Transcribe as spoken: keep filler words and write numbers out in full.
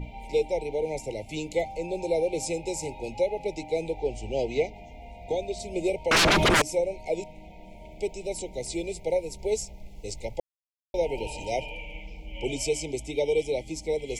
bicicleta arribaron hasta la finca en donde el adolescente se encontraba platicando con su novia, cuando sin mediar palabras comenzaron a repetidas ocasiones para después escapar a toda velocidad. Policías investigadores de la Fiscalía del Estado